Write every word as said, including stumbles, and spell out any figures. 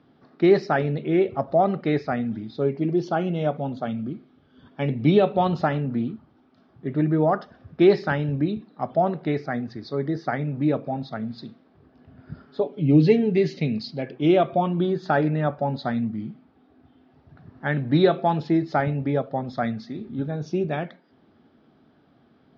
k sin A upon k sin B. So it will be sin A upon sin B, and B upon sin B, it will be what? K sin B upon k sin C. So it is sin B upon sin C. So using these things, that A upon B is sin A upon sin B, and B upon C is sin B upon sin C, you can see that